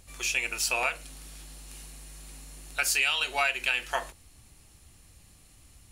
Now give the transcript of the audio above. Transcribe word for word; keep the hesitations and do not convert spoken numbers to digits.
pushing it aside. That's the only way to gain proper